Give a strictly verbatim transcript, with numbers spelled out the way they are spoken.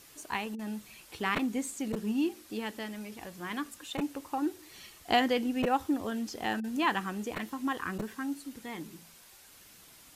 eigenen kleinen Distillerie. Die hat er nämlich als Weihnachtsgeschenk bekommen, äh, der liebe Jochen. Und ähm, ja, da haben sie einfach mal angefangen zu brennen.